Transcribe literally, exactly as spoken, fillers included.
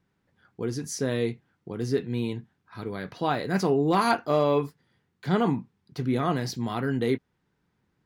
What does it say? What does it mean? How do I apply it? And that's a lot of kind of, to be honest, modern day